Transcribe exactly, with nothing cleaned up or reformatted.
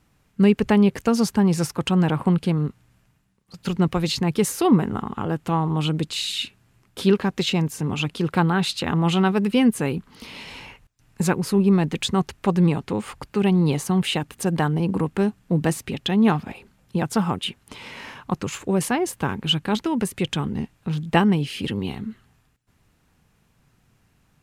No i pytanie, kto zostanie zaskoczony rachunkiem, trudno powiedzieć na jakie sumy, no ale to może być kilka tysięcy, może kilkanaście, a może nawet więcej za usługi medyczne od podmiotów, które nie są w siatce danej grupy ubezpieczeniowej. I o co chodzi? Otóż w U S A jest tak, że każdy ubezpieczony w danej firmie